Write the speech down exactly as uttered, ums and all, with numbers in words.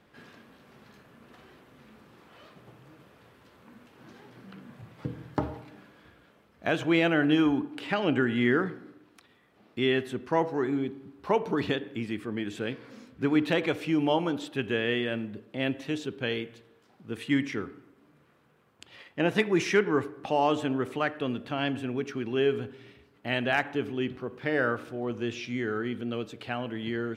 As we enter a new calendar year, it's appropriate, appropriate, easy for me to say, that we take a few moments today and anticipate the future. And I think we should re- pause and reflect on the times in which we live and actively prepare for this year, even though it's a calendar year,